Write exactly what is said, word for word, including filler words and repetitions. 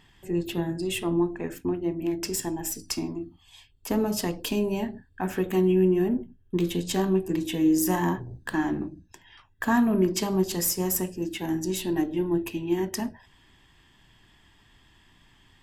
kilichoanzishwa mwaka elfu moja mia tisa na sitini. Chama cha Kenya African Union ndicho chama kilichoizaa KANU. KANU ni chama cha siasa kilichoanzishwa na Jomo Kenyatta